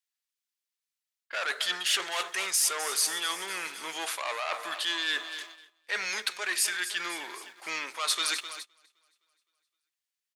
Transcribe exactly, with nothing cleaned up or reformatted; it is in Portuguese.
Cara, que me chamou a atenção, assim, eu não, não vou falar porque é muito parecido aqui no, com, com as coisas aqui